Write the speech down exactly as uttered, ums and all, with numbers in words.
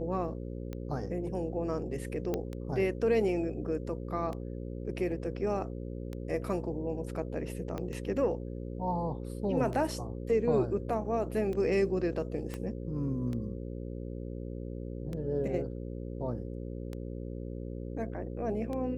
は、はい、日本語なんですけど、はい、でトレーニングとか受けるときは、えー、韓国語も使ったりしてたんですけど、あそう今出してる歌は全部英語で歌ってるんですね。うんへではい、なんか、まあ、日本